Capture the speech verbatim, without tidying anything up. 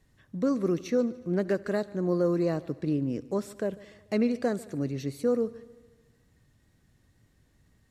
был вручен многократному лауреату премии «Оскар», американскому режиссеру